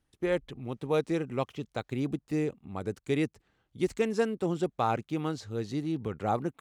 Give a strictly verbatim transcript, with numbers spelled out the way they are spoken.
پٮ۪ٹھ مُتوٲتِر لۄکچہِ تقریبہٕ تہِ مدد کٔرِتھ، یِتھ کٔنۍ زَن تُہنٛزِ پارکہِ منٛز حٲضِری بٕڈراونہٕ